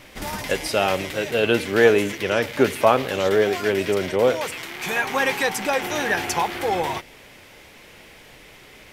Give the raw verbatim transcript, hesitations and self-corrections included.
It's um, it, it is really, you know, good fun, and I really, really do enjoy it. Kurt Whitaker to go through that top four.